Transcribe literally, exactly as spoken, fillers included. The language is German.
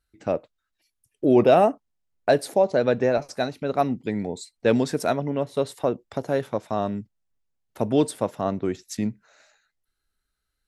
hat. Oder als Vorteil, weil der das gar nicht mehr dranbringen muss. Der muss jetzt einfach nur noch das Ver- Parteiverfahren, Verbotsverfahren durchziehen.